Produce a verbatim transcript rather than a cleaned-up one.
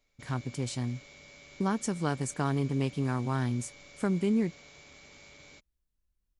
competition. Lots of love has gone into making our wines, from vineyard